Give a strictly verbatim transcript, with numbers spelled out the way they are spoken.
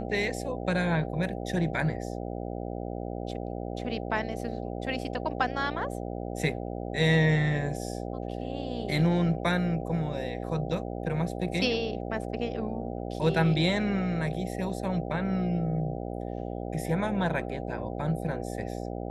de eso para comer choripanes. Ch- choripanes, ¿es un choricito con pan nada más? Sí, es Ok. en un pan como de hot dog, pero más pequeño. Sí, más pequeño. O Ok. también aquí se usa un pan que se llama marraqueta o pan francés.